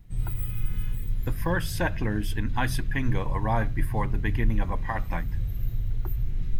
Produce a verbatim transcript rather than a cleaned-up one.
The first settlers in Isipingo arrived before the beginning of apartheid.